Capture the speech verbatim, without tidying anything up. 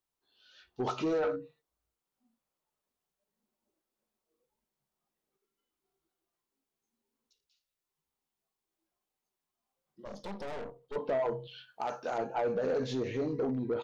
Porque Não, total, total. A, a, a ideia de renda universal